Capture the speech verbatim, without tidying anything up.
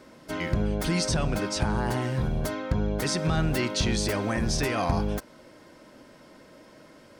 You, please tell me the time. Is it Monday, Tuesday or Wednesday or